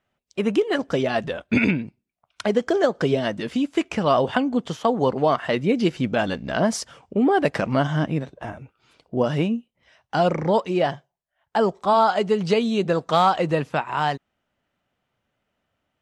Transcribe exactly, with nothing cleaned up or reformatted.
إذا قلنا القيادة إذا قلنا القيادة في فكرة أو حنقول تصور واحد يجي في بال الناس وما ذكرناها إلى الآن، وهي الرؤية. القائد الجيد، القائد الفعال.